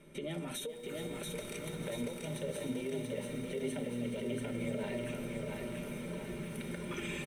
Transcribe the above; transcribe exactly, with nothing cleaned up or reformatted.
Ini masuk, ini masuk. Tembok yang saya sendiri, saya sendiri sambil megang kamera.